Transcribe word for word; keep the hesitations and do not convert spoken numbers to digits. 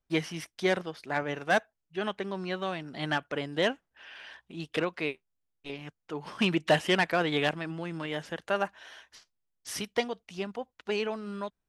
pies izquierdos. La verdad, yo no tengo miedo en, en aprender y creo que, que tu invitación acaba de llegarme muy, muy acertada. Sí tengo tiempo, pero no